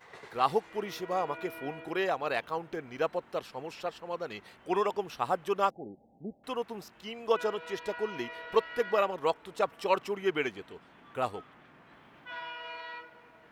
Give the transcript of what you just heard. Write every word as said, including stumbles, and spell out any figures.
গ্রাহক পরিষেবা আমাকে ফোন করে আমার অ্যাকাউন্টের নিরাপত্তার সমস্যার সমাধানে কোনো রকম সাহায্য না করে নিত্য নতুন স্কিম গচানোর চেষ্টা করলেই প্রত্যেকবার আমার রক্তচাপ চড়চড়িয়ে বেড়ে যেত। গ্রাহক